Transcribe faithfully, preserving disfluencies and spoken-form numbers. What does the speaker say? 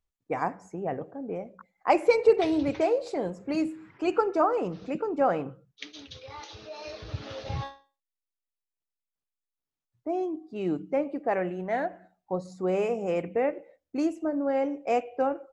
Ya, sí, ya lo cambié. I sent you the invitations. Please click on join. Click on join. Thank you. Thank you, Carolina, Josué, Herbert. Please, Manuel, Héctor,